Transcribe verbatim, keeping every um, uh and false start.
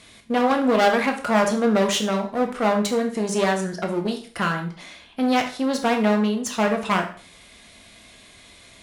No one would ever have called him emotional or prone to enthusiasms of a weak kind, and yet he was by no means hard of heart.